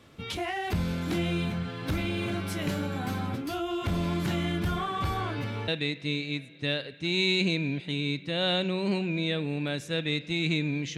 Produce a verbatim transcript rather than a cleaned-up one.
Kept me real till I'm moving on. إذ تأتيهم حيتانهم يوم سبتهم